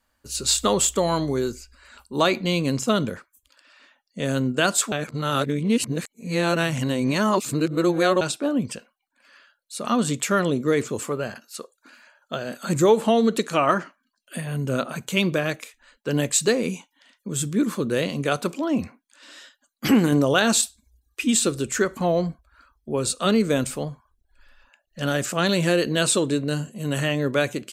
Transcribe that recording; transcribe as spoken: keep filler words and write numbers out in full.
It's a snowstorm with lightning and thunder. And that's why I'm not doing it. Bennington. So I was eternally grateful for that. So uh, I drove home with the car, and uh, I came back the next day. It was a beautiful day, and got the plane. And the last piece of the trip home was uneventful, and I finally had it nestled in the in the hangar back at